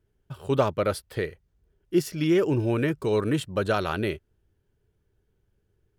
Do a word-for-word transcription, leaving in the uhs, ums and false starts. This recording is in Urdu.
خدا پرست تھے، اس لیے انہوں نے کورنش بجا لانے